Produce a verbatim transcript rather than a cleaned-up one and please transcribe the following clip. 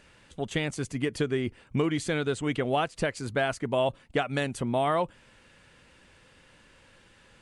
Chances to get to the Moody Center this week and watch Texas basketball. Got men tomorrow.